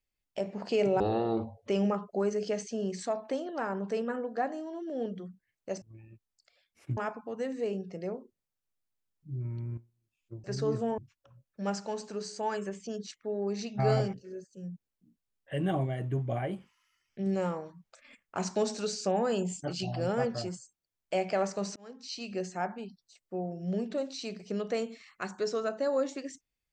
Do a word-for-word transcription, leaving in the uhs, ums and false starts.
É porque lá Bom, tem uma coisa que, assim, só tem lá, não tem mais lugar nenhum no mundo. E as pessoas vão lá pra poder ver, entendeu? hum, eu As pessoas vi. vão umas construções, assim, tipo, Ah, gigantes, assim. é não, é Dubai. Não. As construções Ah, tá, ah, tá. gigantes é aquelas construções antigas, sabe? Tipo, muito antiga, que não tem. As pessoas até hoje ficam.